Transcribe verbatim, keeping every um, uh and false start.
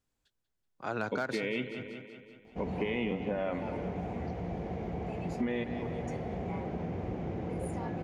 a la Ok, cárcel. ok, o sea, me,